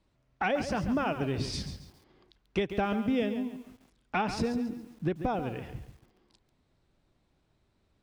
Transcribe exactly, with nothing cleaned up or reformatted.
a esas madres que también hacen de padre.